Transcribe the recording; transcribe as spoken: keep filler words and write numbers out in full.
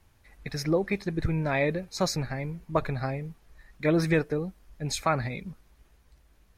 It is located between Nied, Sossenheim, Bockenheim, Gallusviertel and Schwanheim.